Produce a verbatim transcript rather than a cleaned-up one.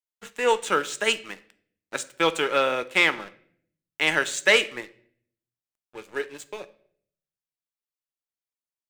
filter statement, that's the filter uh, Cameron, and her statement was written as fuck.